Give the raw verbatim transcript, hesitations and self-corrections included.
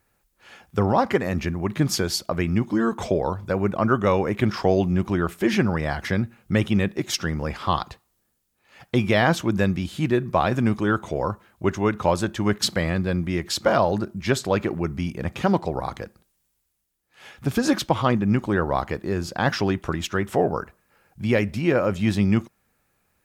The rocket engine would consist of a nuclear core that would undergo a controlled nuclear fission reaction, making it extremely hot. A gas would then be heated by the nuclear core, which would cause it to expand and be expelled just like it would be in a chemical rocket. The physics behind a nuclear rocket is actually pretty straightforward. The idea of using nuclear